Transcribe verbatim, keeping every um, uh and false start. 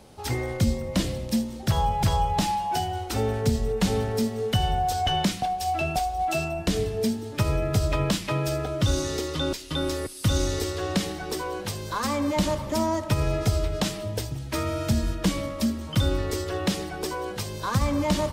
I never